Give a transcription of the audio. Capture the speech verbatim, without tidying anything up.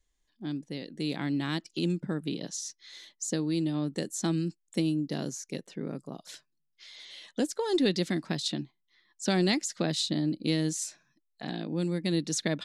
Um, they, they are not impervious. So we know that something does get through a glove. Let's go on to a different question. So our next question is, uh, when we're going to describe